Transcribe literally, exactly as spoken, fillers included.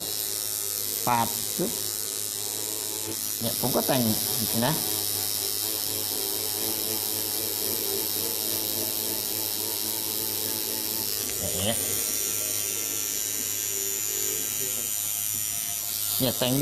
ปาดปึ๊บเนี่ยผมก็แต่งนะเนี่ยแต่ง